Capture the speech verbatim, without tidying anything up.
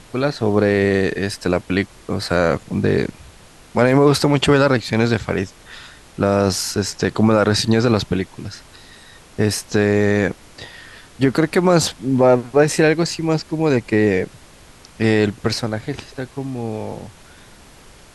Película sobre este la película, o sea, de bueno, a mí me gusta mucho ver las reacciones de Farid, las este como las reseñas de las películas. Este, yo creo que más va, va a decir algo así más como de que el personaje sí está como